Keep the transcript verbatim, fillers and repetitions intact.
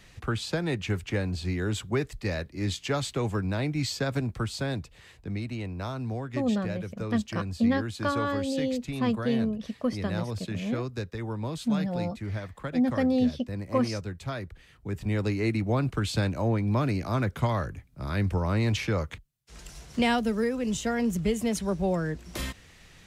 Percentage of Gen Zers with debt is just over ninety-seven percent. The median non-mortgage debt of those Gen Zers is over sixteen grand. The analysis showed that they were most likely to have credit card debt than any other type, with nearly eighty-one percent owing money on a card. I'm Brian Shook. Now the Rue Insurance Business Report.